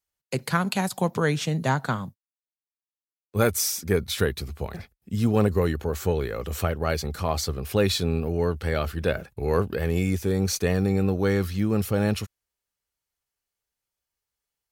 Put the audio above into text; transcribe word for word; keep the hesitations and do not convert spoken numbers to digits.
at Comcast Corporation dot com. Let's get straight to the point. You want to grow your portfolio to fight rising costs of inflation or pay off your debt, or anything standing in the way of you and financial